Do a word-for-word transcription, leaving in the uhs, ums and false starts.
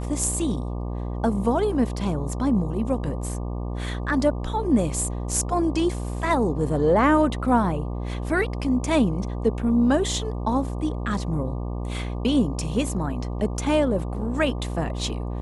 The Sea, a volume of tales by Morley Roberts. And upon this Spondy fell with a loud cry, for it contained the promotion of the Admiral, being to his mind a tale of great virtue,